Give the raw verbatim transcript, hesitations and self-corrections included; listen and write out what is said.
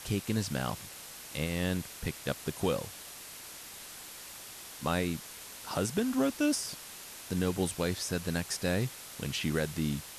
cake in his mouth and picked up the quill. "My husband wrote this?" the noble's wife said the next day when she read the